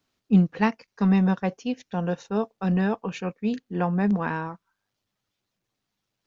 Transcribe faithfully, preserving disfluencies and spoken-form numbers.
Une plaque commémorative dans le fort honore aujourd'hui leur mémoire.